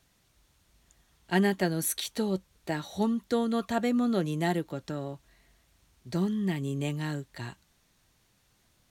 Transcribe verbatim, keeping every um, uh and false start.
あなたの透き通った本当の食べ物になることをどんなに願うか。